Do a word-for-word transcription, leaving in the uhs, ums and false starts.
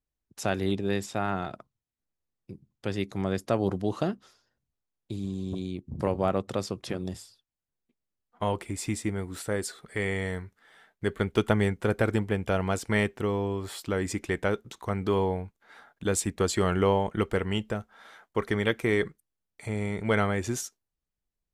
salir de esa, pues sí, como de esta burbuja y probar otras opciones. Ok, sí, sí, me gusta eso. Em, de pronto también tratar de implementar más metros, la bicicleta cuando la situación lo, lo permita. Porque mira que, eh, bueno, a veces